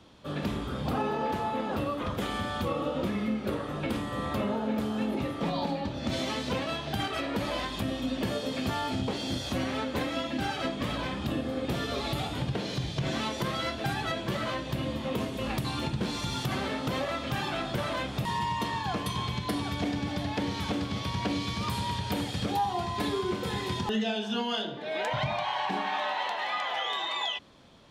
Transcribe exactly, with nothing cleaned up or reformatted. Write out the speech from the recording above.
How you guys doing?